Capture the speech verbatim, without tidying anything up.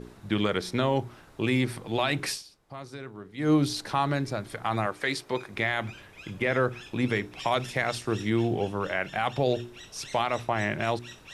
do let us know. Leave likes, positive reviews, comments on, on our Facebook, Gab, Getter. Leave a podcast review over at Apple, Spotify, and else.